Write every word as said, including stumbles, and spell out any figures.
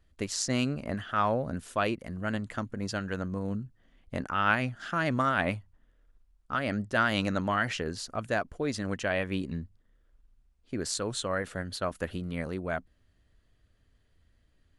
They sing and howl and fight and run in companies under the moon. And I, hi my, I am dying in the marshes of that poison which I have eaten." He was so sorry for himself that he nearly wept.